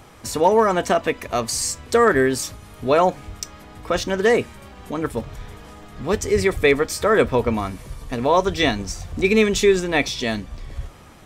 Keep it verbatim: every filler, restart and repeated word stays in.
So while we're on the topic of starters, well, question of the day. Wonderful. What is your favorite starter Pokemon out of all the gens? You can even choose the next gen.